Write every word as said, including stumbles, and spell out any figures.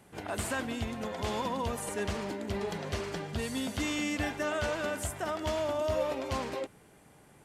از زمین و آسمون نمیگیره دستمو